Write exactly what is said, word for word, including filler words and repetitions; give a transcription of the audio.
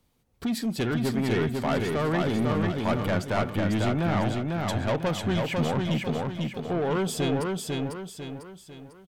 Please consider Please giving consider it a five-star rating on the podcast app you're using now to help us reach more people, or send